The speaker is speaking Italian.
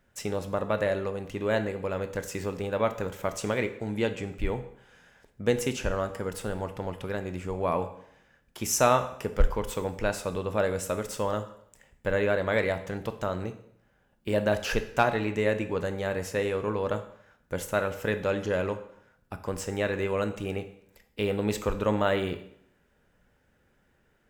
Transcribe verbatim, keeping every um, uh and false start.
sbarbatello ventiduenne che voleva mettersi i soldini da parte per farsi magari un viaggio in più, bensì c'erano anche persone molto molto grandi e dicevo wow, chissà che percorso complesso ha dovuto fare questa persona per arrivare magari a trentotto anni e ad accettare l'idea di guadagnare sei euro l'ora per stare al freddo e al gelo a consegnare dei volantini. E non mi scorderò mai